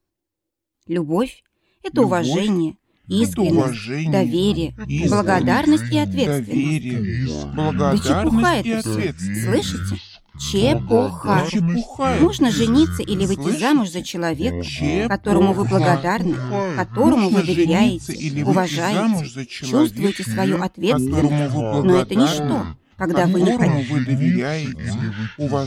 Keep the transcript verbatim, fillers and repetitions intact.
Любовь – это Любовь, уважение, искренность, уважение, доверие, искренность, благодарность и ответственность. Доверие, благодарность да чепуха это все, слышите? Чепуха. Чепуха. Можно жениться или выйти замуж за человека, Чепуха. которому вы благодарны, которому Можно вы доверяете, уважаете, чувствуете свою ответственность. Но это ничто, когда вы не хотите.